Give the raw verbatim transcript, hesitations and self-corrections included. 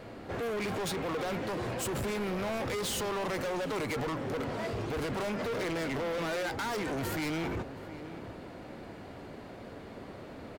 públicos y por lo tanto su fin no es solo recaudatorio, que por, por, por de pronto en el robo de madera hay un fin